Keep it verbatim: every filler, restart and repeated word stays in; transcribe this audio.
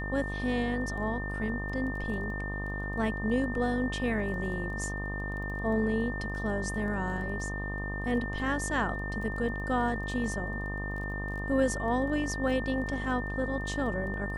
with hands all crimped and pink like new-blown cherry leaves, only to close their eyes and pass out to the good God Jizo, who is always waiting to help little children across